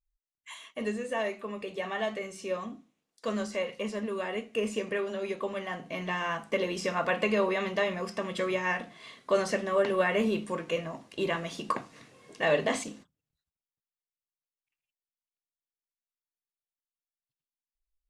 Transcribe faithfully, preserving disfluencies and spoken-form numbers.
Entonces, ¿sabes? Como que llama la atención conocer esos lugares que siempre uno vio como en la, en la televisión. Aparte que obviamente a mí me gusta mucho viajar, conocer nuevos lugares y, ¿por qué no?, ir a México. La verdad sí.